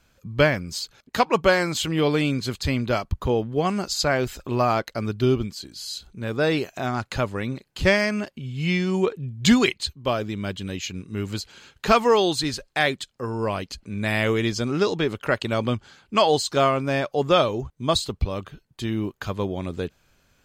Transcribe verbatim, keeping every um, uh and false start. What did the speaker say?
bands. A couple of bands from New Orleans have teamed up called One South Lark and the Durbances. Now they are covering Can You Do It by the Imagination Movers. Coveralls is out right now. It is a little bit of a cracking album. Not all Ska on there, although Mustard Plug do cover one of their